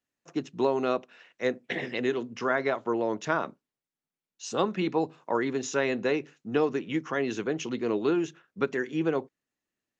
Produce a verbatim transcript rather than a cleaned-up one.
gets blown up and and it'll drag out for a long time. Some people are even saying they know that Ukraine is eventually going to lose, but they're even